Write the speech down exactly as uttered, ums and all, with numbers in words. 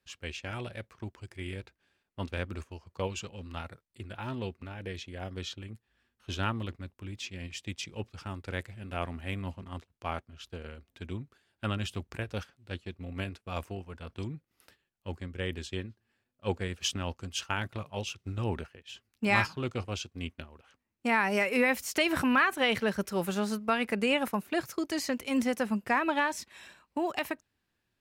speciale appgroep gecreëerd. Want we hebben ervoor gekozen om naar, in de aanloop naar deze jaarwisseling gezamenlijk met politie en justitie op te gaan trekken en daaromheen nog een aantal partners te, te doen. En dan is het ook prettig dat je het moment waarvoor we dat doen, ook in brede zin, ook even snel kunt schakelen als het nodig is. Ja. Maar gelukkig was het niet nodig. Ja, ja, u heeft stevige maatregelen getroffen, zoals het barricaderen van vluchtroutes en het inzetten van camera's. Hoe effectief